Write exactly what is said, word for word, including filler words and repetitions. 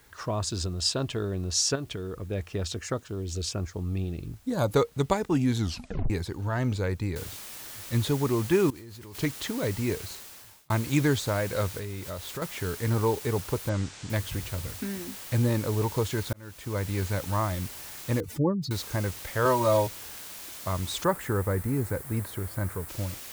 crosses in the center, and the center of that chiastic structure is the central meaning. Yeah, the, the Bible uses ideas. It rhymes ideas. And so what it'll do is it'll take two ideas on either side of a uh, structure, and it'll it'll put them next to each other. Mm. And then a little closer to the center, two ideas that rhyme. And it forms this kind of parallel um, structure of ideas that leads to a central point.